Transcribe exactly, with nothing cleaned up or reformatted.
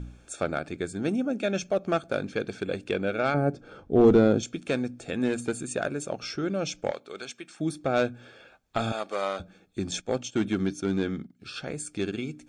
Fanatiker sind. Wenn jemand gerne Sport macht, dann fährt er vielleicht gerne Rad oder spielt gerne Tennis. Das ist ja alles auch schöner Sport oder spielt Fußball. Aber ins Sportstudio mit so einem scheiß Gerät